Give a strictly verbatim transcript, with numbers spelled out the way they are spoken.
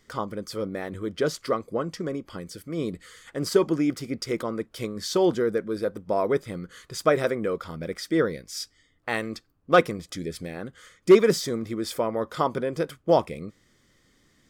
confidence of a man who had just drunk one too many pints of mead, and so believed he could take on the king's soldier that was at the bar with him, despite having no combat experience. And, likened to this man, David assumed he was far more competent at walking